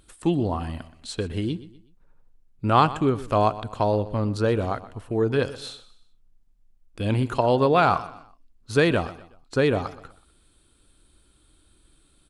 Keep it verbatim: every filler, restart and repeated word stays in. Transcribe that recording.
"Fool I am," said he, "not to have thought to call upon Zadok before this." Then he called aloud, "Zadok, Zadok."